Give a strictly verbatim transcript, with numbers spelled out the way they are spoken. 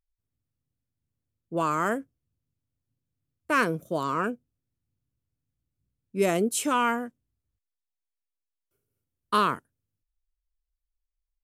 玩，蛋黄，圆圈。二